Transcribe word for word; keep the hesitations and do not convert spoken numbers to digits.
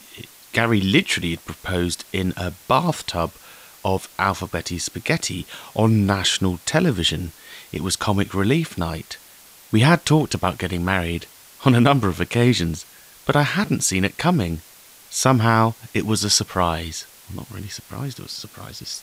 Gary literally had proposed in a bathtub of Alphabetti spaghetti on national television. It was comic relief night. We had talked about getting married on a number of occasions, but I hadn't seen it coming. Somehow it was a surprise. I'm not really surprised it was a surprise. It's